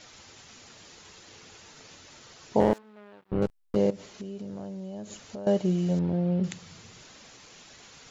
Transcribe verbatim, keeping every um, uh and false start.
Полная версия фильма «Неоспоримый».